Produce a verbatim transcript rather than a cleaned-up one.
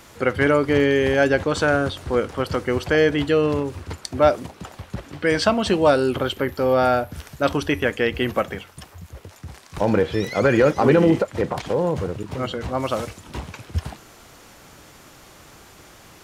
Prefiero que haya cosas, pues, puesto que usted y yo va, pensamos igual respecto a la justicia que hay que impartir. Hombre, sí. A ver, yo a mí no me gusta... ¿Qué pasó? Pero, ¿qué... No sé, vamos a ver.